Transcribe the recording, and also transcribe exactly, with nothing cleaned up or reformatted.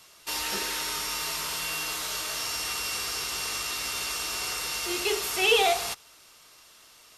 You can see it.